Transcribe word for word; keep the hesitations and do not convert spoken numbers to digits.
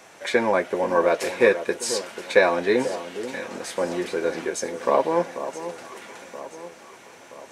like the one we're about to hit that's challenging, and this one usually doesn't give us any problem.